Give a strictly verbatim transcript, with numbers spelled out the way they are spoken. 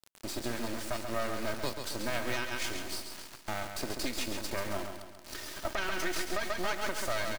considering on the front row in their books and their reactions uh, to the teaching that's going on. A boundary microphone